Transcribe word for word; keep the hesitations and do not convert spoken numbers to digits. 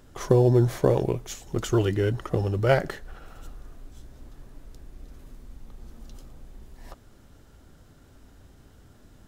Chrome in front looks looks really good. Chrome in the back.